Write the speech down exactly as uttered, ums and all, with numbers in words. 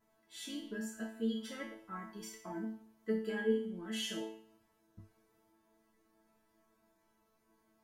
She was a featured artist on "The Garry Moore Show".